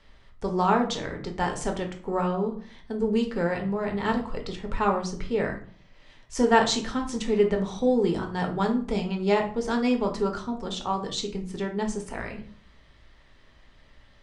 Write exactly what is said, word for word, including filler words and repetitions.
The larger did that subject grow, and the weaker and more inadequate did her powers appear, so that she concentrated them wholly on that one thing, and yet was unable to accomplish all that she considered necessary.